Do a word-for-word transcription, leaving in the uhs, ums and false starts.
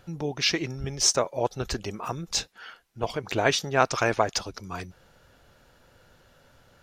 Der brandenburgische Innenminister ordnete dem Amt noch im gleichen Jahr drei weitere Gemeinden